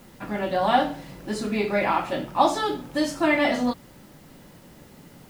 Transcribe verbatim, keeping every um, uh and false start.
grenadilla, this would be a great option. Also, this clarinet is a little